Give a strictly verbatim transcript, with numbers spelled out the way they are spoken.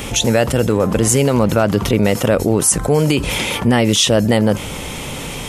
Vetar duva brzinom od dva do tri metra u sekundi, najviša dnevna